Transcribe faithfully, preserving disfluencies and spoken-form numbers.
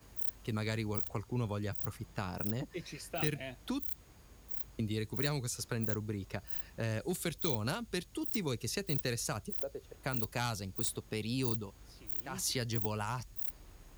che magari qualcuno voglia approfittarne. E ci sta, per eh. tutti. Quindi recuperiamo questa splendida rubrica. Eh, offertona per tutti voi che siete interessati e state cercando casa in questo periodo, sì. tassi agevolati,